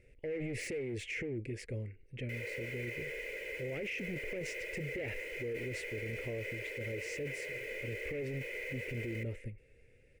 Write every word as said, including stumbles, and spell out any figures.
All you say is true, Giscon, the general said gravely. Oh, I should be pressed to death were it whispered in Carthage that I said so, but at present we can do nothing.